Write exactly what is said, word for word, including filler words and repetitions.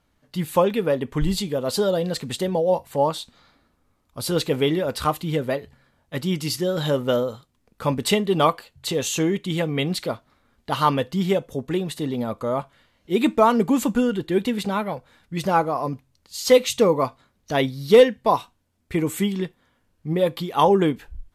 de folkevalgte politikere, der sidder derinde og skal bestemme over for os, og sidder og skal vælge at træffe de her valg, at de decideret havde været kompetente nok til at søge de her mennesker, der har med de her problemstillinger at gøre. Ikke børnene, Gud forbyde det, det er jo ikke det, vi snakker om. Vi snakker om sexdukker, der hjælper pædofile med at give afløb